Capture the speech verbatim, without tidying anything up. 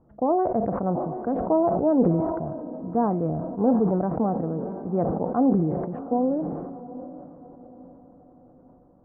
Школы – это французская школа и английская. Далее мы будем рассматривать ветку английской школы.